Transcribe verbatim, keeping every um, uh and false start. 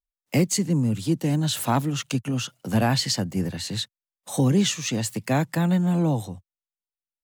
Έτσι δημιουργείται ένας φαύλος κύκλος δράσης-αντίδρασης χωρίς ουσιαστικά κανένα λόγο.